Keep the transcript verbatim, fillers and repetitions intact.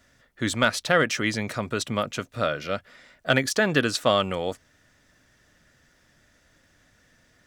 whose mass territories encompassed much of Persia and extended as far north